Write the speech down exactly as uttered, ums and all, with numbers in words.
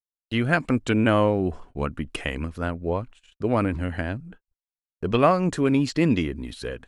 Do you happen to know what became of that watch, the one in her hand? It belonged to an East Indian, you said.